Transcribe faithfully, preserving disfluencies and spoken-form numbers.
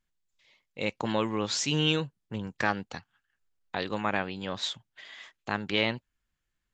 Eh, como Rocinio, me encanta, algo maravilloso. También